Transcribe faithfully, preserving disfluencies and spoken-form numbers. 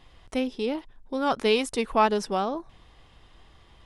They here? Will not these do quite as well?